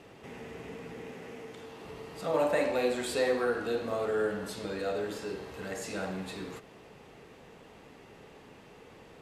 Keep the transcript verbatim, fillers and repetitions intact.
So I want to thank Laser Saber, Live Motor, and some of the others that, that I see on YouTube.